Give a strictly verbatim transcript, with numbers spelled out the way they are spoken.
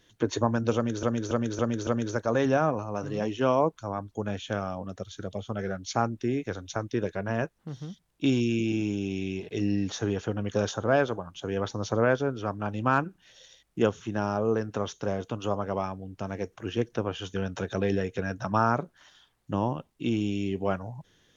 principalment dos amics, amics, amics, amics, amics de Calella, l'Adrià i jo, que vam conèixer una tercera persona que era en Santi, que és en Santi de Canet, uh-huh. i ell sabia fer una mica de cervesa, bueno, sabia bastant de cervesa, ens vam anar animant, i al final, entre els tres, doncs vam acabar muntant aquest projecte, per això es diu Entre Calella i Canet de Mar, no? I, bueno,